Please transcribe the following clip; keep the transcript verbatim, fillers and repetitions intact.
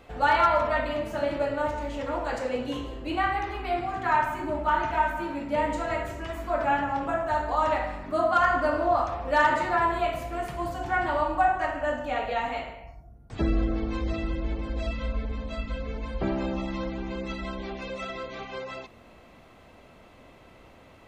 Via Obra DM सलाई बनवा स्टेशनों का चलेगी बिनाघट्टी मेमू इटारसी भोपाल इटारसी विद्यांचल एक्सप्रेस को अठारह नवंबर तक और भोपाल दमोह राज्य रानी एक्सप्रेस को सत्रह नवंबर तक रद्द किया गया है।